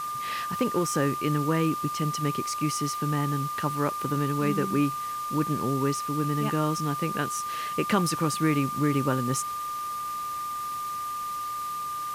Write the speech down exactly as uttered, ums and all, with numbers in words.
I think also, in a way, we tend to make excuses for men and cover up for them in a way mm. that we wouldn't always for women and yep. girls, and I think that's it comes across really, really well in this